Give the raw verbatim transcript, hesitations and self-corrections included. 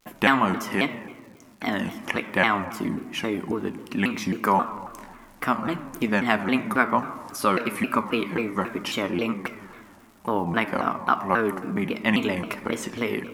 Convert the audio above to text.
downloads here, and click down to show you all the links you've got. Currently, you don't have link grabber, so if you copy a rapid share link, or make an upload, media, any link, basically